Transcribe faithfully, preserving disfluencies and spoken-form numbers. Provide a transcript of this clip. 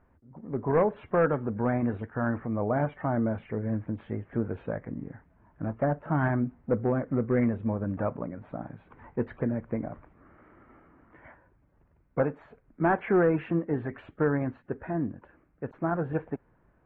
the growth spurt of the brain is occurring from the last trimester of infancy through the second year. And at that time, the, the brain is more than doubling in size. It's connecting up. But its maturation is experience dependent. It's not as if the